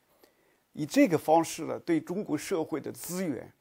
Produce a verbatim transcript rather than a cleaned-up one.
以这个方式呢，对中国社会的资源